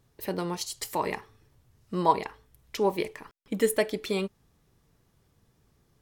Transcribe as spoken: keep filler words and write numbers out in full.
Świadomość Twoja, moja, człowieka. I to jest takie piękne.